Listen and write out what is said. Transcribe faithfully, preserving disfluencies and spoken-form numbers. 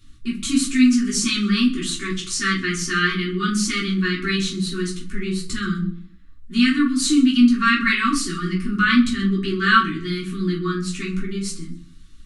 If two strings of the same length are stretched side by side and one set in vibration so as to produce tone, the other will soon begin to vibrate also, and the combined tone will be louder than if only one string produced it.